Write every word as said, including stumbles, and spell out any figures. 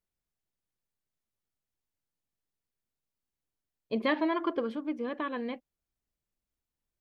انت عارفه ان انا كنت بشوف فيديوهات على النت